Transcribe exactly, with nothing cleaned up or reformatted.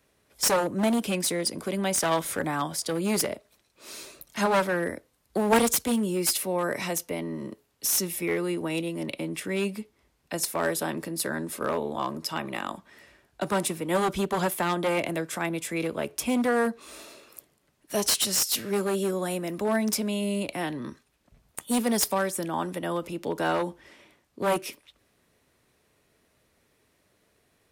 So many Kingsters, including myself for now, still use it. However, what it's being used for has been severely waning in intrigue, as far as I'm concerned, for a long time now. A bunch of vanilla people have found it, and they're trying to treat it like Tinder. That's just really lame and boring to me, and even as far as the non-vanilla people go, like,